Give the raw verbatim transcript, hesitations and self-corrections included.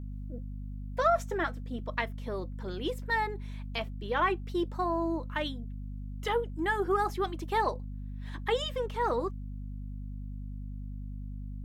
vast amounts of people. I've killed policemen, F B I people. I don't know who else you want me to kill. I even killed